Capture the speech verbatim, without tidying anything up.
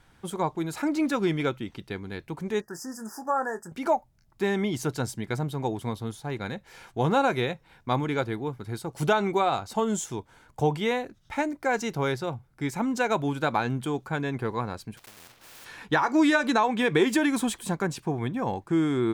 선수가 갖고 있는 상징적 의미가 또 있기 때문에 또 근데 또 시즌 후반에 좀 삐걱됨이 있었지 않습니까? 삼성과 오승환 선수 사이 간에 원활하게 마무리가 되고 돼서 구단과 선수 거기에 팬까지 더해서 그 삼자가 모두 다 만족하는 결과가 나왔으면 좋겠네요. 야구 이야기 나온 김에 메이저리그 소식도 잠깐 짚어보면요. 그